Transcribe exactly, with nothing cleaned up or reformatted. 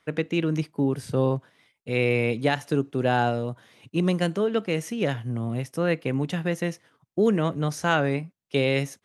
repetir un discurso eh, ya estructurado. Y me encantó lo que decías, ¿no? Esto de que muchas veces uno no sabe qué es